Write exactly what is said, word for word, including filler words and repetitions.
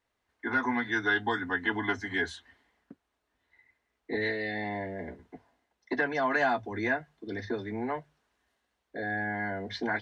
Και θα έχουμε και τα υπόλοιπα και βουλευτικές. Ε, ήταν μια ωραία απορία το τελευταίο δίμηνο. Ε, στην αρχή